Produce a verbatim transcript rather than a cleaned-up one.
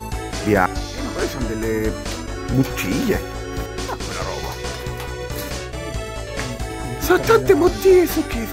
Via. Eh, ma poi sono delle bottiglie. Ah, quella roba. Sono tante bottiglie su che